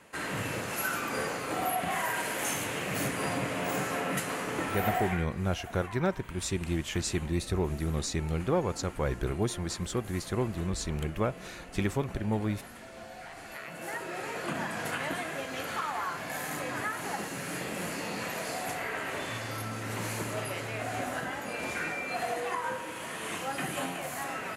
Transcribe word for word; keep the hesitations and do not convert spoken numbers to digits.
Я напомню, наши координаты: плюс семь девять шесть семь двести ровно девяносто семь ноль два, WhatsApp Viber восемь восемьсот двести ровно девяносто семь ноль два, телефон прямого эфира.